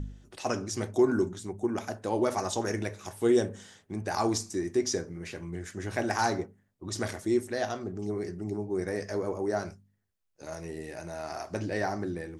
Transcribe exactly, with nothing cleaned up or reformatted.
بتحرك جسمك كله، جسمك كله حتى هو واقف على صابع رجلك حرفيا، ان انت عاوز ت- تكسب، مش مش مش مخلي حاجه، وجسمك خفيف. لا يا عم، البينج البينج بونج رايق قوي قوي قوي يعني. يعني انا بدل اي عامل